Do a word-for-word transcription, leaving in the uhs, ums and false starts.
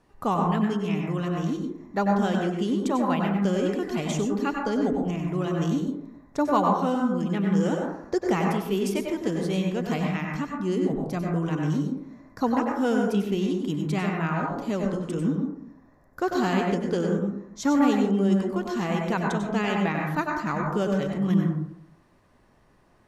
còn năm mươi nghìn đô la Mỹ, đồng thời dự kiến trong vài năm tới có thể xuống thấp tới một nghìn đô la Mỹ. Trong vòng hơn mười năm nữa, tất cả chi phí xếp thứ tự gen có thể hạ thấp dưới một trăm đô la Mỹ, không đắt hơn chi phí kiểm tra máu theo tiêu chuẩn. Có thể tưởng tượng, sau này nhiều người cũng có thể cầm trong tay bản phác thảo cơ thể của mình.